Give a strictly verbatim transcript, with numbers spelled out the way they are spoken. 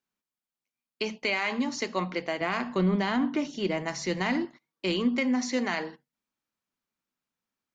Este año se completará con una amplia gira nacional e internacional.